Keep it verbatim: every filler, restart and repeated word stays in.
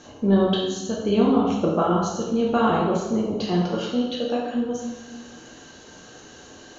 Notice that the owner of the bar stood nearby, listening attentively to their conversation.